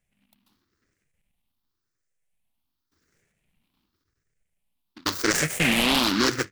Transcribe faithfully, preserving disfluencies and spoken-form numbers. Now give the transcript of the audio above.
بس بحس ان هو مرهق